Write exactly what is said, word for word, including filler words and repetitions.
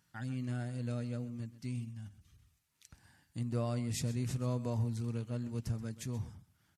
عینا الی یوم الدین. این دعای شریف را با حضور قلب و توجه